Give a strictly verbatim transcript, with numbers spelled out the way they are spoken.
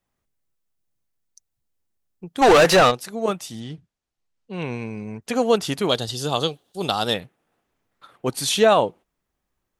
对我来讲，这个问题，嗯，这个问题对我来讲其实好像不难诶，我只需要